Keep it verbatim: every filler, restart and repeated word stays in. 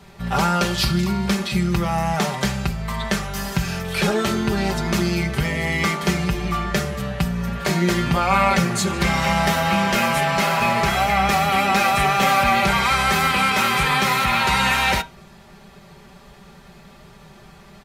I'll treat you right. Come with me, baby. Be mine tonight.